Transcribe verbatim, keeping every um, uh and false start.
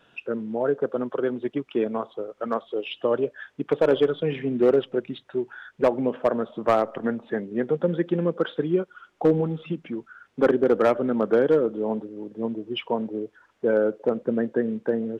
da memória, que é para não perdermos aquilo que é a nossa, a nossa história e passar às gerações vindouras para que isto de alguma forma se vá permanecendo. E então estamos aqui numa parceria com o município da Ribeira Brava, na Madeira, de onde, de onde o Visconde uh, também tem, tem